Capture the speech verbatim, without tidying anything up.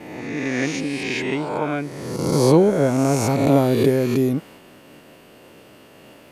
So einer der den